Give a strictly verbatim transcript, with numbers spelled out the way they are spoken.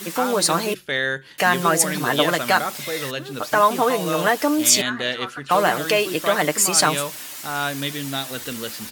亦都會所希間耐性同埋努力㗎。特朗普形容咧，今次有良機，亦都係歷史上。